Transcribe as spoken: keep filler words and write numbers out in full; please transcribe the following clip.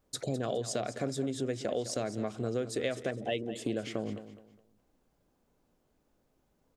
keine Aussage, kannst du nicht so welche Aussagen machen, da sollst du eher auf deinen eigenen Fehler schauen.